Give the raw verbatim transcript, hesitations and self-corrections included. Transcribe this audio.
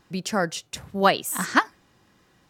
be charged twice. Uh-huh.